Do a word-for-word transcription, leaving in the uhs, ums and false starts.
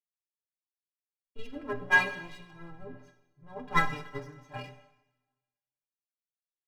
Even with night vision goggles, no target was in sight.